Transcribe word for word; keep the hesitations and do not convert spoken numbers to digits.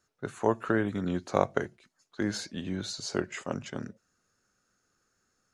Before creating a new topic, please use the search function.